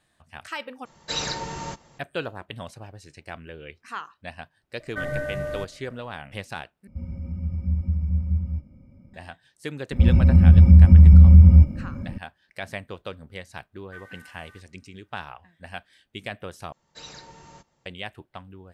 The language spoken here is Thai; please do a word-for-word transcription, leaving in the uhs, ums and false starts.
ใครเป็นคนแอปตัวหลักๆเป็นของสภาเภสัชกรรมเลยนะฮะก็คือเหมือนกับเป็นตัวเชื่อมระหว่างเภสัชนะฮะซึ่งก็จะมีเรื่องมาตรฐานเรื่องของการบันทึกข้อมูลนะฮะการแสดงตัวตนของเภสัชด้วยว่าเป็นใครเภสัชจริงๆหรือเปล่านะฮะมีการตรวจสอบใบอนุญาตถูกต้องด้วย